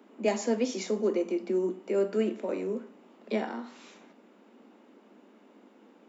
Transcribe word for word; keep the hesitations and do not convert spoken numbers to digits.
their service is so good that they do they will do it for you. Yeah.